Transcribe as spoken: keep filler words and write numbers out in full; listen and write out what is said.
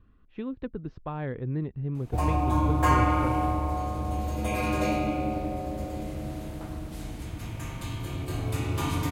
She looked up at the spire and then at him with a faintly wistful expression.